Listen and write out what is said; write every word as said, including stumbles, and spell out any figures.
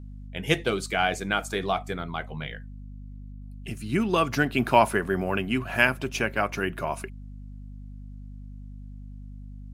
and hit those guys and not stay locked in on Michael Mayer. If you love drinking coffee every morning, you have to check out Trade Coffee.